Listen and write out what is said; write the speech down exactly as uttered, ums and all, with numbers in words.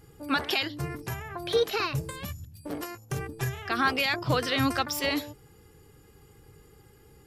मत खेल। ठीक है। कहाँ गया? खोज रही हूँ कब से।